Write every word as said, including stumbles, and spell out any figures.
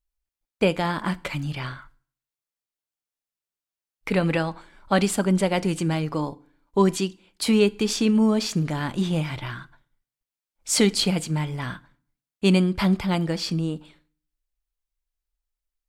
때가 악하니라. 그러므로 어리석은 자가 되지 말고 오직 주의 뜻이 무엇인가 이해하라. 술 취하지 말라. 이는 방탕한 것이니